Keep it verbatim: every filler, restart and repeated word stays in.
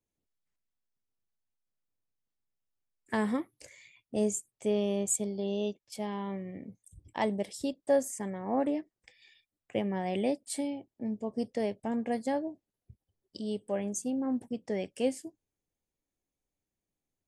Ajá. Este se le echa mm, alverjitas, zanahoria, crema de leche, un poquito de pan rallado y por encima un poquito de queso.